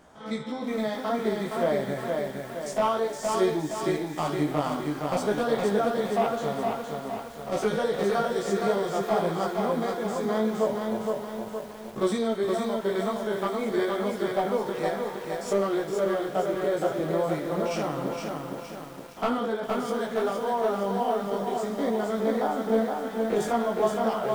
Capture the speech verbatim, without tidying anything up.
L'attitudine anche di Fred, stare seduti al divano, aspettare che gli altri facciano, aspettare che gli altri si diano da fare, ma non mettersi mai in gioco. Così noi vediamo che le nostre famiglie, le nostre parrocchie sono le realtà di chiesa che noi conosciamo. Hanno delle persone che lavorano molto, che si impegnano negli altri, che stanno guardando.